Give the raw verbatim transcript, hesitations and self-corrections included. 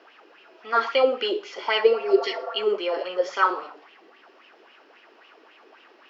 Nothing beats having rooted India in the summer.